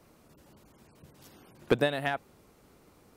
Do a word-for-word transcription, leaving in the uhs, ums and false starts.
But then it happened.